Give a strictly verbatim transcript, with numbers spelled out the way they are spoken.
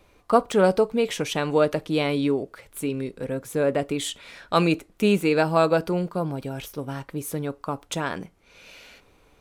Kapcsolatok még sosem voltak ilyen jók című örökzöldet is, amit tíz éve hallgatunk a magyar-szlovák viszonyok kapcsán.